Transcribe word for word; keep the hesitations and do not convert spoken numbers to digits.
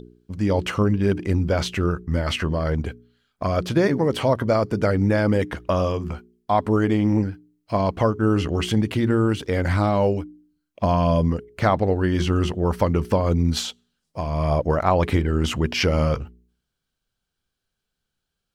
of the Alternative Investor Mastermind. Uh, today, I want to talk about the dynamic of operating uh, partners or syndicators and how um, capital raisers or fund of funds uh, or allocators, which uh,